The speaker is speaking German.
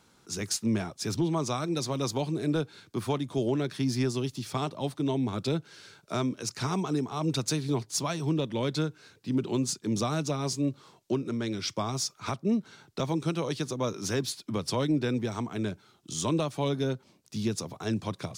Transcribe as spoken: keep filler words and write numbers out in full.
sechsten März. Jetzt muss man sagen, das war das Wochenende, bevor die Corona-Krise hier so richtig Fahrt aufgenommen hatte. Ähm, es kamen an dem Abend tatsächlich noch zweihundert Leute, die mit uns im Saal saßen und eine Menge Spaß hatten. Davon könnt ihr euch jetzt aber selbst überzeugen, denn wir haben eine Sonderfolge, die jetzt auf allen Podcasts